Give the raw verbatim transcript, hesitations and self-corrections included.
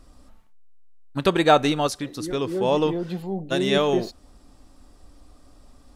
Muito obrigado aí, Mouse Criptos, pelo eu, follow. Eu divulguei Daniel.